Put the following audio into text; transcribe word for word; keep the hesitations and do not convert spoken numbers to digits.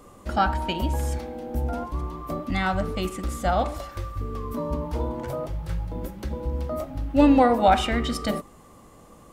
clock face. Now the face itself. One more washer just to